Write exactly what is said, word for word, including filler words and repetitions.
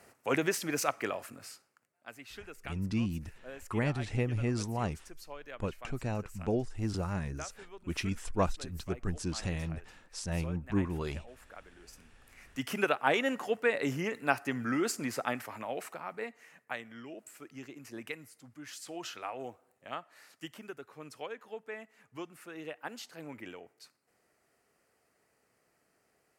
Wollt ihr wissen, wie das abgelaufen ist? Indeed, granted him his life, but took out both his eyes, which he thrust into the prince's hand, saying brutally, Die Kinder der einen Gruppe erhielten nach dem Lösen dieser einfachen Aufgabe ein Lob für ihre Intelligenz. Du bist so schlau. Ja? Die Kinder der Kontrollgruppe wurden für ihre Anstrengung gelobt.